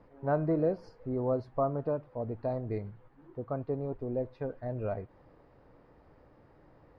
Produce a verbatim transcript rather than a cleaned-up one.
Nonetheless, he was permitted, for the time being, to continue to lecture and write.